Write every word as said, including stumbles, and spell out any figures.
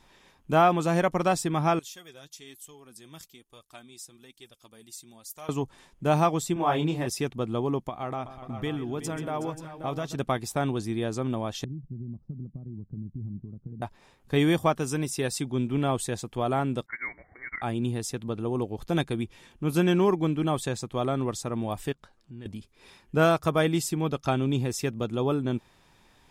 دا مظاهره پر داسې مهال شوې ده چې څو ورځې مخکې په قومي اسمبلی کې د قبایلي سیمو استازو د هغو سیمو عیني حیثیت بدلولو په اړه بل وځنډاوه او دا چې د پاکستان وزیر اعظم نواز شریف د دې مقصد لپاره یوه کمیټي هم جوړه کړې ده. که یوې خواته ځینې سیاسي ګوندونه او سیاستوالان د عیني حیثیت بدلولو غوښتنه کوي، نو ځینې نور ګوندونه او سیاستوالان ورسره موافق نه دي. د قبایلي سیمو د قانوني حیثیت بدلول نن